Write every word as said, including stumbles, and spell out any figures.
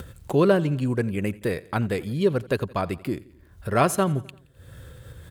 கோலாலிங்கியுடன் இணைத்த அந்த ஈய வர்த்தகப் பாதைக்கு இராசா முக்கிய